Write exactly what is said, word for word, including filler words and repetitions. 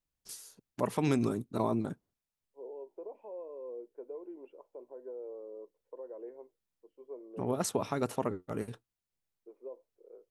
برفان منه يعني نوعا ما. هو بصراحة كدوري مش أحسن حاجة تتفرج عليها، خصوصا هو إن أسوأ حاجة اتفرج عليها. بالظبط.